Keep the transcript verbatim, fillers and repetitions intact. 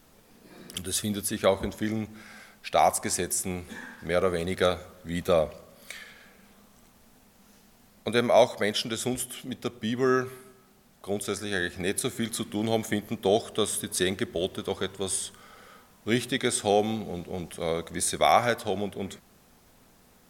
Und das findet sich auch in vielen Staatsgesetzen mehr oder weniger wieder. Und eben auch Menschen, die sonst mit der Bibel grundsätzlich eigentlich nicht so viel zu tun haben, finden doch, dass die zehn Gebote doch etwas Richtiges haben und, und äh, gewisse Wahrheit haben und, und